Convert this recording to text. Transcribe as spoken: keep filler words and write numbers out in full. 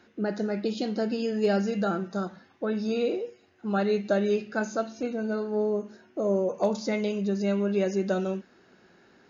mathematician था कि ये रियाजीदान था, और ये हमारी तारीख का सबसे मतलब वो आउटस्टैंडिंग जो है वो रियाजीदानों